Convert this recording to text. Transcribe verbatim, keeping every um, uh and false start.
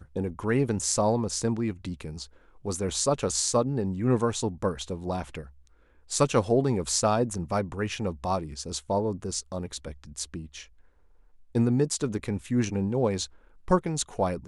in a grave and solemn assembly of deacons, was there such a sudden and universal burst of laughter, such a holding of sides and vibration of bodies as followed this unexpected speech. In the midst of the confusion and noise, Perkins quietly